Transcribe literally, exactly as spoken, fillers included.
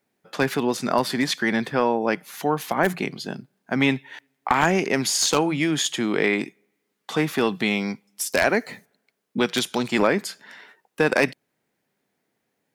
playfield was an L C D screen until like four or five games in. I mean, I am so used to a playfield being static with just blinky lights that I